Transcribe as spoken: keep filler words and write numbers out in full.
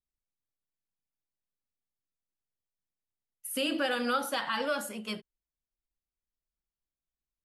Sí, pero no, o sea, algo así que